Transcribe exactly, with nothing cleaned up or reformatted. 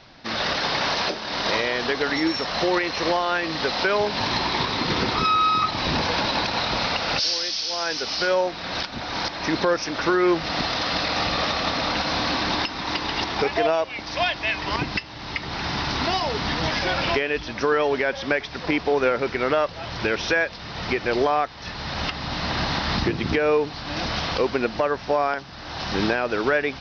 And they're going to use a four inch line to fill. four inch line to fill. Two person crew. Hooking up. Again, it's a drill. We got some extra people. They're hooking it up. They're set. Getting it locked. Good to go. Open the butterfly. And now they're ready.